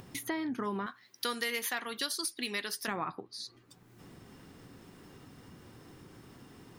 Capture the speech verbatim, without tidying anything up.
en Roma, donde desarrolló sus primeros trabajos.